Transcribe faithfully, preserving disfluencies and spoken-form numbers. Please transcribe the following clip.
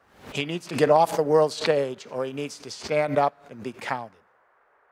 He needs to get off the world stage, or he needs to stand up and be counted.